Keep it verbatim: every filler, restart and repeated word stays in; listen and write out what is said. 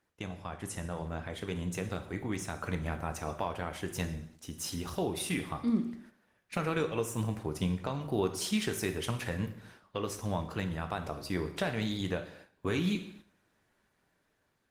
电话之前呢，我们还是为您简短回顾一下克里米亚大桥爆炸事件及其后续哈。嗯，上周六，俄罗斯总统普京刚过七十岁的生辰，俄罗斯通往克里米亚半岛具有战略意义的唯一